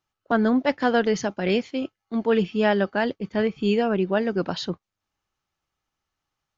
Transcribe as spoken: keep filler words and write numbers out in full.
Cuando un pescador desaparece, un policía local está decidido a averiguar lo que pasó.